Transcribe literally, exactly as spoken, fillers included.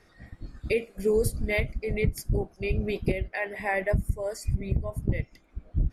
It grossed net in its opening weekend and had a first week of net.